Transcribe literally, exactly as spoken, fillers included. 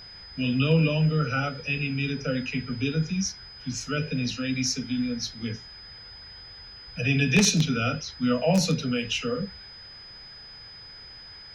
will no longer have any military capabilities to threaten Israeli civilians with. And in addition to that, we are also to make sure